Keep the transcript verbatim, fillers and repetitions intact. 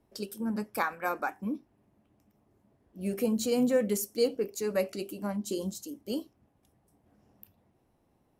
clicking on the camera button. You can change your display picture by clicking on change D P.